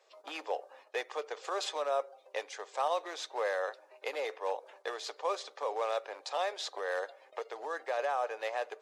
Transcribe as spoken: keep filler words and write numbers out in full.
evil. They put the first one up in Trafalgar Square in April. They were supposed to put one up in Times Square, but the word got out and they had to